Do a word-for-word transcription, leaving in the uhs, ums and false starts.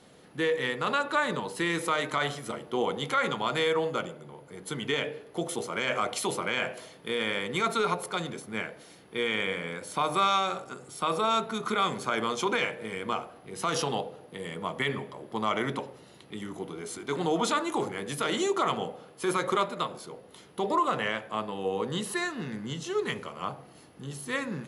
でななかいの制裁回避罪とにかいのマネーロンダリングの罪で告訴されあ起訴され、えー、にがつはつかにですね、えー、サザーサザーククラウン裁判所で、えーまあ、最初の、えーまあ、弁論が行われるということです。でこのオブシャンニコフね、実は イーユー からも制裁食らってたんですよ。ところがね、あのにせんにじゅうねんかなにせん